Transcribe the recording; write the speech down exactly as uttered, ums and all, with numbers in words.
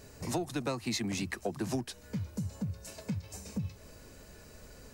Volg de Belgische muziek op de voet.